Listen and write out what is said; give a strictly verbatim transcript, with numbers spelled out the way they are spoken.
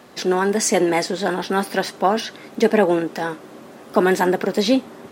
no han de ser admesos en els nostres ports, jo pregunte, com ens han de protegir?